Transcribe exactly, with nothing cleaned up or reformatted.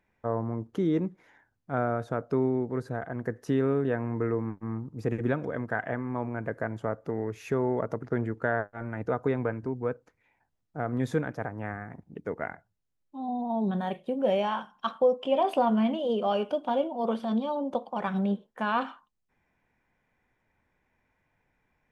atau mungkin eh, suatu perusahaan kecil yang belum bisa dibilang U M K M mau mengadakan suatu show atau pertunjukan. Nah, itu aku yang bantu buat eh, menyusun acaranya gitu, Kak. Oh, menarik juga ya. Aku kira selama ini I O itu paling urusannya untuk orang nikah.